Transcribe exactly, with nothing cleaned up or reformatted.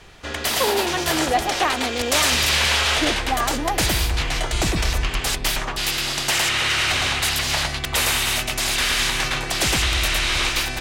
พรุ่งนี้มันวันหยุดราชการเนี่ยรู้ยังหยุดยาวด้วย